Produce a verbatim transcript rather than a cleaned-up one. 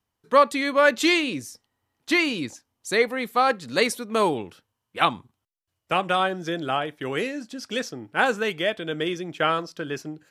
Brought to you by cheese. Cheese. Savory fudge laced with mold. Yum. Sometimes in life your ears just glisten as they get an amazing chance to listen